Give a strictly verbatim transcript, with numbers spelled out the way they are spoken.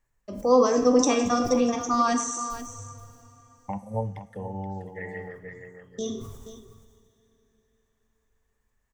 Kepo baru tuh aku cari tahu tuh di medsos. Oh gitu. Ya, ya, ya, ya, ya, ya.